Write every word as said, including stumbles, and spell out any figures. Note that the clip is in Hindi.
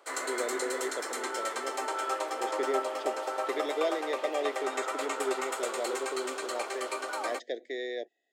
जो गाड़ी रहेगा एक अपन भी कराएंगे, उसके लिए टिकट लगवा लेंगे अपन और एक लिस्ट भी उनको दे देंगे क्लास वालों को, तो वो भी फिर आपसे मैच करके